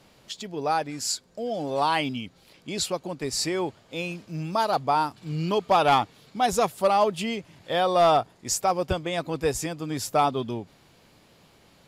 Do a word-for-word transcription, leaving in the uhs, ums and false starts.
Vestibulares online. Isso aconteceu em Marabá, no Pará. Mas a fraude, ela estava também acontecendo no estado do